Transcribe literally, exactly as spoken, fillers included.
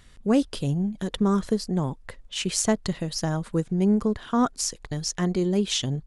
Waking at Martha's knock, she said to herself with mingled heart-sickness and elation,